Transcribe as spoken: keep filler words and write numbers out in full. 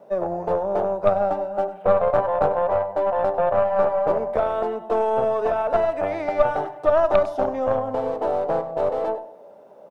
Un hogar, un canto de alegría, todo es unión.